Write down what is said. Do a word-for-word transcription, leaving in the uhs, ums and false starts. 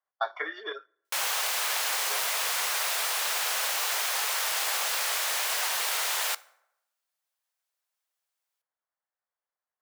Acredito.